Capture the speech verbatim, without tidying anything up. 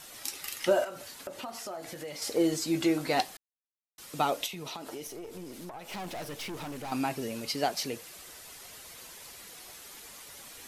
But a, a plus side to this is you do get about two hundred. It's, it, I count it as a two hundred round magazine, which is actually